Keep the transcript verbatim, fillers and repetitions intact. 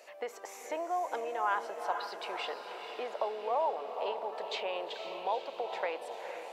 This single amino acid substitution is alone able to change multiple traits